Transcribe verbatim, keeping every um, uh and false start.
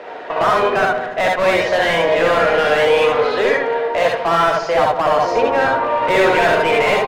Banca e poi essere in giorno in su e farsi al palazzino e un giardino.